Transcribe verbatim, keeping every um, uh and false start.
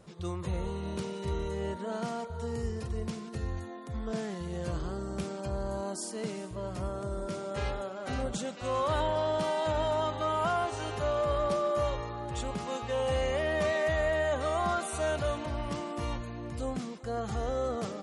तुम्हें रात दिन मैं यहाँ से वहाँ, मुझको आवाज दो, छुप गए हो सनम तुम कहाँ।